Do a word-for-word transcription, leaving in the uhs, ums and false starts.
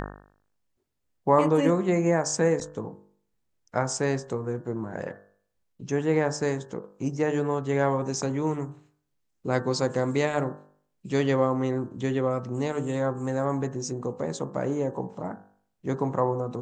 ¿Qué Cuando tú? yo llegué a sexto, a sexto de primaria, yo llegué a sexto y ya yo no llegaba al desayuno. Las cosas cambiaron. Yo llevaba, mi- yo llevaba dinero, yo llegaba- me daban veinticinco pesos para ir a comprar. Yo compraba una